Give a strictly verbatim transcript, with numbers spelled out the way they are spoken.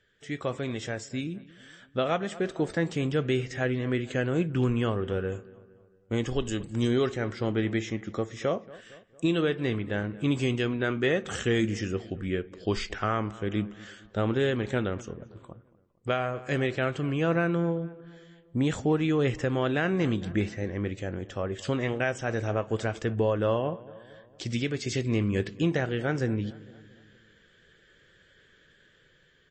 توی کافه نشستی و قبلش بهت گفتن که اینجا بهترین امریکنای دنیا رو داره. یعنی تو خود نیویورک هم شما بری بشینی تو کافی شاپ اینو بهت نمیدن. اینی که اینجا میدن بهت خیلی چیز خوبیه، خوش طعم، خیلی در مورد امریکن دارم صحبت میکنم. و امریکن تو میارن و میخوری و احتمالاً نمیگی بهترین امریکنای تاریخ، چون انقدر سطح توقعات رفته بالا که دیگه به چشت نمیاد. این دقیقاً زندگی